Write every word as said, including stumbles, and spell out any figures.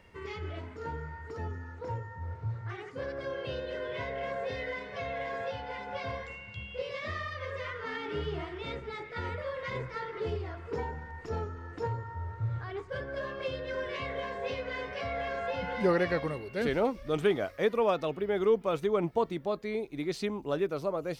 Jo crec que ha conegut, eh? Sí, no? Doncs vinga, he trobat el primer grup, es diuen Poti Poti, i diguéssim, la lletra és la mateixa,